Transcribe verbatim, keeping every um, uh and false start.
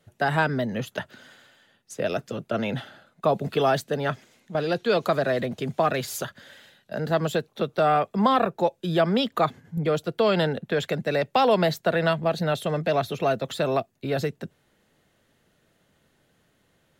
Tämä hämmennystä siellä tuota niin, kaupunkilaisten ja välillä työkavereidenkin parissa. Tämmöiset tota, Marko ja Mika, joista toinen työskentelee palomestarina Varsinais-Suomen pelastuslaitoksella ja sitten